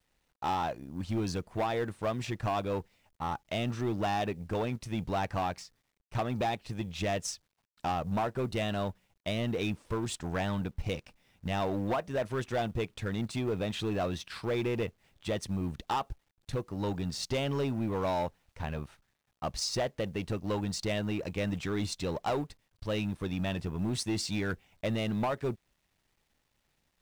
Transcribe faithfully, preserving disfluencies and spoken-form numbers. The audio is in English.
Uh, he was acquired from Chicago. Uh, Andrew Ladd going to the Blackhawks, coming back to the Jets, uh, Marco Dano, and a first-round pick. Now, what did that first-round pick turn into? Eventually, that was traded. Jets moved up, took Logan Stanley. We were all kind of upset that they took Logan Stanley. Again, the jury's still out, playing for the Manitoba Moose this year. And then Marco